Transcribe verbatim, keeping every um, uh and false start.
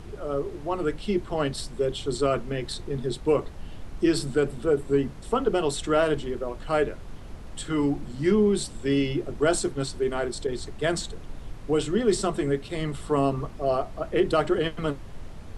uh, one of the key points that Shahzad makes in his book is that the, the fundamental strategy of al-Qaeda to use the aggressiveness of the United States against it was really something that came from uh, Doctor Ayman